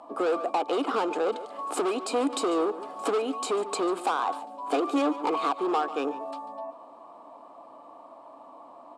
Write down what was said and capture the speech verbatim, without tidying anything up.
group at eight hundred, three two two, three two two five. Thank you and happy marking.